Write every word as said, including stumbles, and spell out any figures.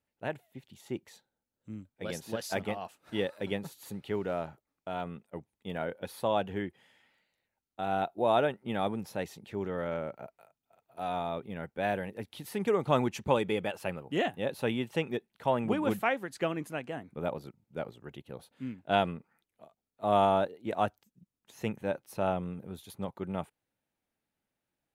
they had fifty-six mm. against less, less than against, half. Yeah, against St Kilda. Um, a, you know, a side who, uh, well, I don't, you know, I wouldn't say St Kilda are, uh, uh, you know, bad or anything. St Kilda and Collingwood should probably be about the same level. Yeah, yeah. So you'd think that Collingwood we were would... favourites going into that game. Well, that was that was ridiculous. Mm. Um, uh, yeah, I think that um, it was just not good enough.